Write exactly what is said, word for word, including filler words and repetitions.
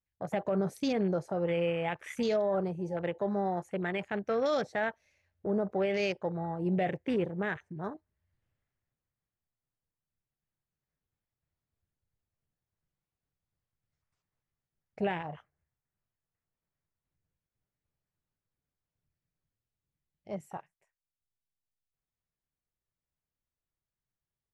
o sea, conociendo sobre acciones y sobre cómo se manejan todo, ya uno puede como invertir más, ¿no? Claro, exacto.